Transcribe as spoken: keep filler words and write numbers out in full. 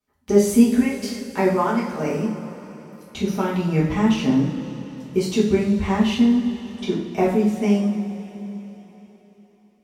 The secret, ironically, to finding your passion is to bring passion to everything